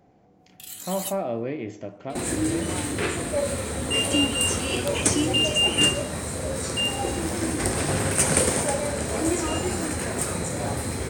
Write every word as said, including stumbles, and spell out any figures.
How far away is the club?